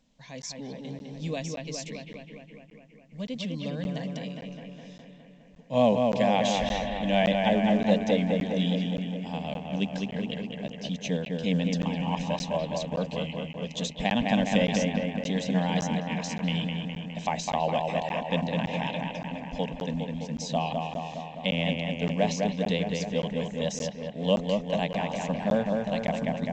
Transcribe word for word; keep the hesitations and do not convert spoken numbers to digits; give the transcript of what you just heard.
high school in U S history. What did you learn that day? Oh gosh, you know, I, I remember that day really, uh, really clearly. A teacher came into my office while I was working with just panic on her face and tears in her eyes, and asked me if I saw what had happened, and I hadn't. I pulled up the news and saw, and the rest of the day was filled with this look that I got from her, that I got from every